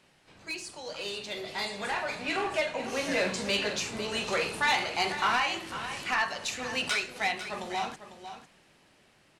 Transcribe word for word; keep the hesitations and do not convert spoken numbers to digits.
Preschool age and, and whatever, you don't get a window to make a truly great friend. And I have a truly great friend from a long, from a long